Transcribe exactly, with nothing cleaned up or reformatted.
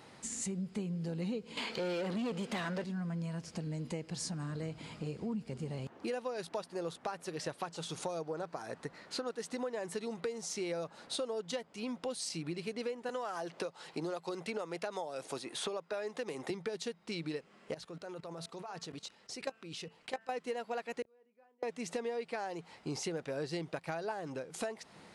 sentendole e rieditandole in una maniera totalmente personale e unica, direi. I lavori esposti nello spazio che si affaccia su Foro Buonaparte sono testimonianza di un pensiero, sono oggetti impossibili che diventano altro in una continua metamorfosi, solo apparentemente impercettibile. E ascoltando Thomas Kovacevic si capisce che appartiene a quella categoria di grandi artisti americani, insieme per esempio a Carl Lander, Frank